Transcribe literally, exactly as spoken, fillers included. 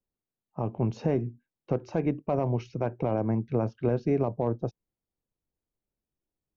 El Consell, tot seguit va demostrar clarament que l'Església i la Porta